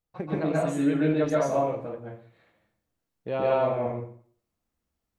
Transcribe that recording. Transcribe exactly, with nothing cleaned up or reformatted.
Genau, Stevie Ray, den gab's auch noch dabei. Ja, Ja,